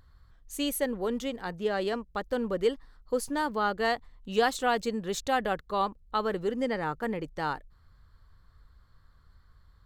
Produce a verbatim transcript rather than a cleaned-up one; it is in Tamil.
சீசன் ஒன்றின் அத்தியாயம் பத்தொன்பதில் ஹுஸ்னாவாக யாஷ் ராஜின் ரிஷ்டா டாட் காம் அவர் விருந்தினராக நடித்தார்.